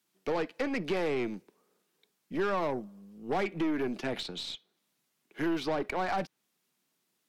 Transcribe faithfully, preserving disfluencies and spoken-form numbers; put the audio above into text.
But, like, in the game, you're a white dude in Texas who's, like, like I